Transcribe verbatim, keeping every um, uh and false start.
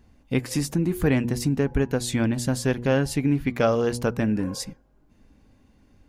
Existen diferentes interpretaciones acerca del significado de esta tendencia.